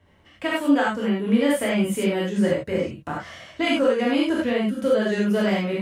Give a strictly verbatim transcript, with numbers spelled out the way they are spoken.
che ha fondato nel duemilasei insieme a Giuseppe Rippa. Lei in collegamento prima di tutto da Gerusalemme.